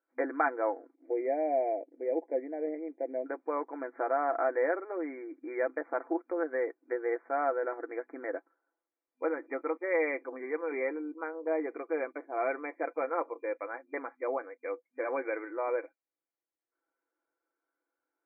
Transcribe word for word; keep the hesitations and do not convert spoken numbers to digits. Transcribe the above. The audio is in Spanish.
el manga. Voy a voy a buscar de una vez en internet donde puedo comenzar a, a leerlo y, y a empezar justo desde, desde esa de las hormigas quimera. Bueno, yo creo que, como yo ya me vi el manga, yo creo que voy a empezar a verme ese arco de nuevo, porque de pana es demasiado bueno y quiero, quiero volverlo a ver.